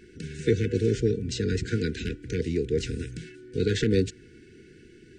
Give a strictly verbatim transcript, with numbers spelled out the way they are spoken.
废话不多说，我们先来看看他到底有多强大。我在上面